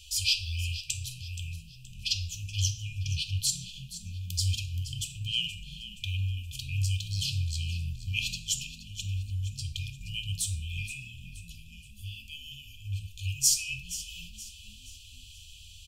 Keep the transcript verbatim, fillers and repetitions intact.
klassische Verhaltensmodelle stark von Personen unterstützt. Das habe ich damals ausprobiert, denn auf der einen Seite ist es schon sehr leicht, so gewisse Datenmodelle zu werfen, also kann man aber auch Grenzen